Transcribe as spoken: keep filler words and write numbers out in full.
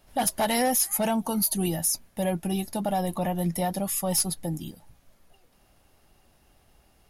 Las paredes fueron construidas, pero el proyecto para decorar el teatro fue suspendido.